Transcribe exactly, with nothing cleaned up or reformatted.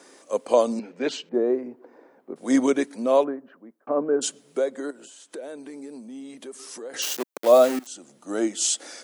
upon this day, but we would acknowledge we come as beggars standing in need of fresh supplies of grace